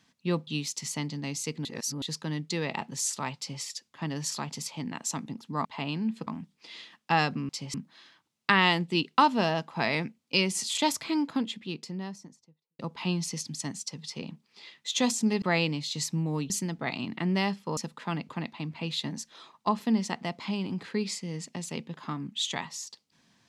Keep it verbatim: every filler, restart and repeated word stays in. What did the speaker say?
you're used to sending those signatures. We're just going to do it at the slightest, kind of the slightest hint that something's wrong. Pain for um, And the other quote is, stress can contribute to nerve sensitivity or pain system sensitivity. Stress in the brain is just more use in the brain, and therefore of chronic chronic pain patients often is that their pain increases as they become stressed.